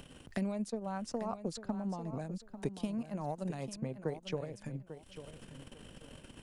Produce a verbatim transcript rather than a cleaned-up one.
And when Sir Lancelot when was Sir come Lancelot among them, the king and all the knights made great joy of him.